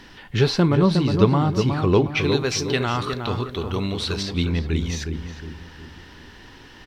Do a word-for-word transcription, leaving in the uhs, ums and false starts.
že se mnozí z domácích loučili ve stěnách tohoto domu se svými blízky.